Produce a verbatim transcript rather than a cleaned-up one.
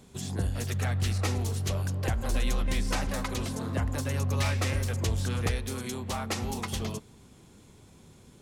Это как искусство. Так надоело писать, как грустно. Так надоел в голове этот мусор. Еду по курсу.